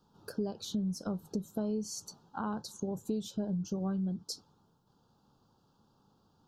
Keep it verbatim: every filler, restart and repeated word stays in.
collections of defaced art for future enjoyment.